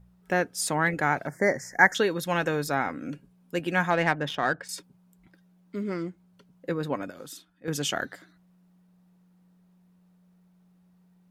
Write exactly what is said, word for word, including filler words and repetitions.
that Soren got a fish. Actually, it was one of those, um, like, you know how they have the sharks? Mm-hmm. It was one of those. It was a shark.